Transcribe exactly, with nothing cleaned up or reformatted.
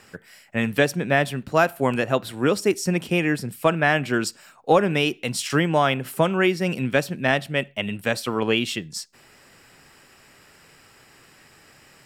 an investment management platform that helps real estate syndicators and fund managers automate and streamline fundraising, investment management, and investor relations.